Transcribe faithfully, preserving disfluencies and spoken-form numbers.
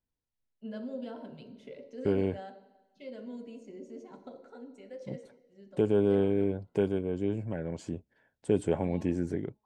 你的目标很明确，就是你对的去的目的其实是想要逛街，但确实只是东对对对西这样。对对对对对，就是去买东西，最主要目的是这个。